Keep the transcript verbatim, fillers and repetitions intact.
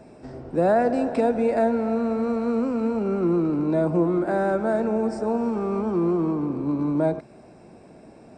ذلك بأنهم آمنوا ثم